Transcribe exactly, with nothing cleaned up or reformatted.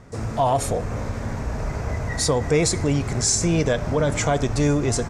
awful. So basically you can see that what I've tried to do is a